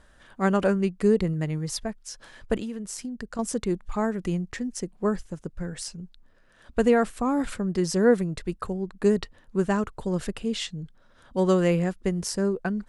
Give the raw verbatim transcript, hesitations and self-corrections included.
are not only good in many respects, but even seem to constitute part of the intrinsic worth of the person. But they are far from deserving to be called good without qualification, although they have been so un